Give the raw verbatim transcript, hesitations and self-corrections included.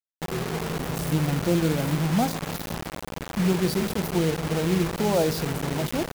de un montón de organismos más. Lo que se hizo fue reunir toda esa información